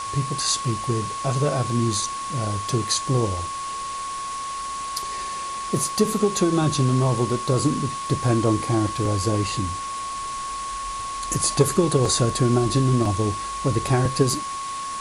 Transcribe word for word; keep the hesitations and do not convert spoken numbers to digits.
people to speak with, other avenues uh, to explore. It's difficult to imagine a novel that doesn't depend on characterization. It's difficult also to imagine a novel where the characters